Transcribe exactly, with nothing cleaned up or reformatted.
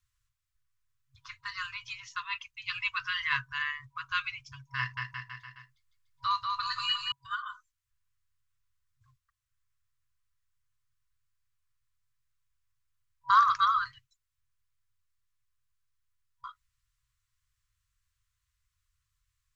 कितना जल्दी चीजें, समय कितनी जल्दी बदल जाता है, पता भी नहीं चलता है। दो दो दो हाँ, हाँ, हाँ,